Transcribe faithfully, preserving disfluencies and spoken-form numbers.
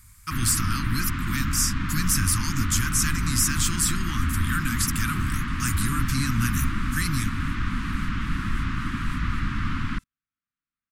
Travel style with Quince. Quince has all the jet-setting essentials you'll want for your next getaway, like European linen, premium